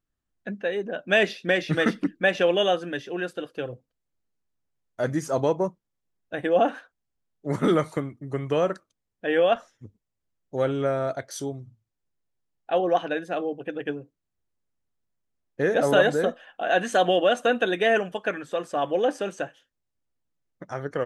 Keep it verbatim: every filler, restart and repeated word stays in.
انت ايه ده؟ ماشي ماشي ماشي ماشي والله العظيم ماشي. قول يا اسطى الاختيارات. اديس ابابا ايوه. ولا كن- جندار ايوه. ولا اكسوم؟ اول واحده اديس ابابا كده كده. يا ايه اول اسطى يا واحده اسطى ايه؟ اديس ابابا يا اسطى. انت اللي جاهل ومفكر ان السؤال صعب، والله السؤال سهل. على فكره